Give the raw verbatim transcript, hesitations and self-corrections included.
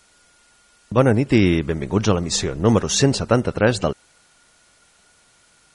Bona nit i benvinguts a l'emissió número cent setanta-tres del